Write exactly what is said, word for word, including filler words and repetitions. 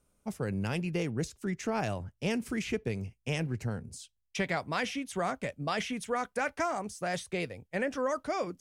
Offer a ninety-day risk-free trial and free shipping and returns. Check out My Sheets Rock at my sheets rock dot com slash scathing and enter our code